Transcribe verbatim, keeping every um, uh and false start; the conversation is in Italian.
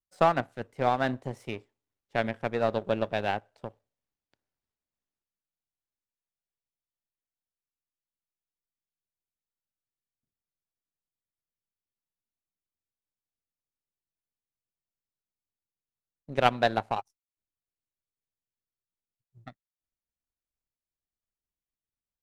Sono effettivamente sì, cioè mi è capitato quello che hai detto. Gran bella fase.